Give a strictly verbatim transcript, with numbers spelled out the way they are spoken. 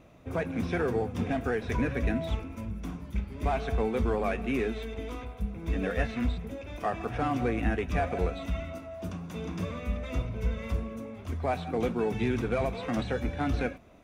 quite considerable contemporary significance. Classical liberal ideas, in their essence, are profoundly anti-capitalist. The classical liberal view develops from a certain concept